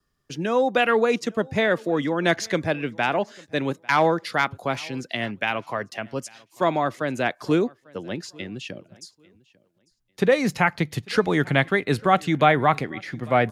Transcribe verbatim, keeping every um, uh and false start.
There's no better way to prepare for your next competitive battle than with our trap questions and battle card templates from our friends at Clue. The link's in the show notes. Today's tactic to triple your connect rate is brought to you by Rocket Reach, who provides